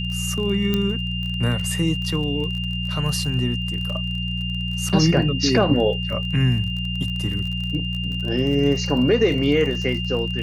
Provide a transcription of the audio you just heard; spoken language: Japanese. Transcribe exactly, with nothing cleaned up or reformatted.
そういうなんやろ成長を楽しんでるっていうか、そういうのでしかも、うん、言ってる。えー、しかも目で見える成長とい